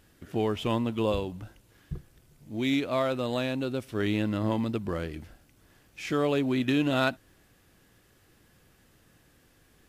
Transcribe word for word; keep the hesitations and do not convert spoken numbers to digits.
force on the globe. We are the land of the free and the home of the brave. Surely we do not